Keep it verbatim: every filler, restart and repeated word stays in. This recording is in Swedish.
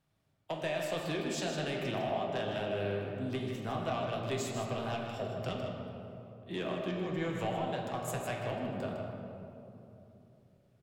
Om det är så att du känner dig glad eller liknande över att lyssna på den här podden, ja, du borde ju valet att sätta igång den.